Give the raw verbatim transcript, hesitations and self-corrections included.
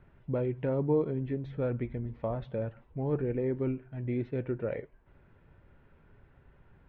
Bi-turbo engines were becoming faster, more reliable and easier to drive.